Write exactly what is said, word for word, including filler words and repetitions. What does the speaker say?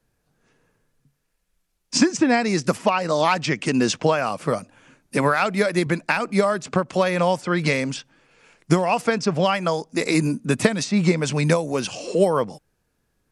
Cincinnati has defied logic in this playoff run. They were out. They've been out yards per play in all three games. Their offensive line in the Tennessee game, as we know, was horrible.